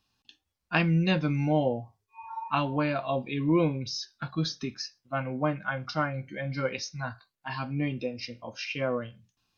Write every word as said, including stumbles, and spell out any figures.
I'm never more aware of a room's acoustics than when I'm trying to enjoy a snack I have no intention of sharing.